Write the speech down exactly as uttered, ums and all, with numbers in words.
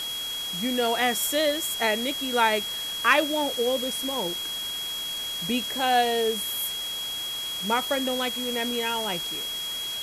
you know, as sis, at Nikki, like, I want all the smoke because my friend don't like you and that means I don't like you.